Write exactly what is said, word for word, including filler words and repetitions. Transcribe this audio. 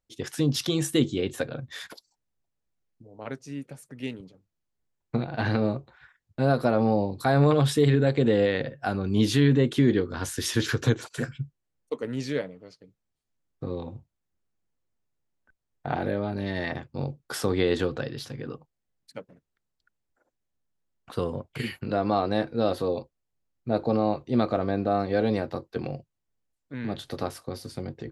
きて、普通にチキンステーキ焼いてたから。もうマルチタスク芸人じゃん。あの、だからもう買い物しているだけで、あの、二重で給料が発生してる状態だったから。そっか、二重やね、確かに。そう。あれはね、もうクソゲー状態でしたけど。そう。だまあね、だからそう。だこの今から面談やるにあたっても、うん、まあちょっとタスクを進めてい